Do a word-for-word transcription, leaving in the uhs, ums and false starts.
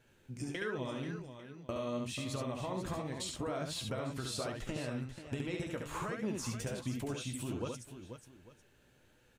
airline. Um, she's on the Hong Kong Express bound for Saipan. They may take a pregnancy test before she flew. What's